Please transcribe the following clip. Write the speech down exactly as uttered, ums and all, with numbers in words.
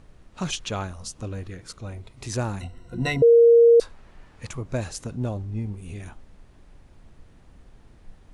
"Hush, Giles," the lady exclaimed. "It is I, but name it were best that none knew me here."